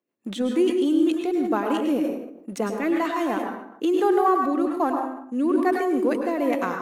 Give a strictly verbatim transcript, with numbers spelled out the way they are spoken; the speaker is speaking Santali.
ᱡᱩᱫᱤ ᱤᱧ ᱢᱤᱫᱴᱮᱱ ᱵᱟᱹᱲᱤᱡ ᱨᱮ ᱡᱟᱸᱜᱟᱧ ᱞᱟᱦᱟᱭᱟ, ᱤᱧ ᱫᱚ ᱱᱚᱣᱟ ᱵᱩᱨᱩ ᱠᱷᱚᱱ ᱧᱩᱨ ᱠᱟᱛᱮᱧ ᱜᱚᱡ ᱫᱟᱲᱮᱭᱟᱜᱼᱟ ᱾